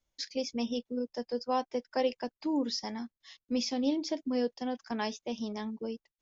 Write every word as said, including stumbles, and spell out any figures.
musklis mehi kujutatud vaat et karikatuursena, mis on ilmselt mõjutanud ka naiste hinnanguid.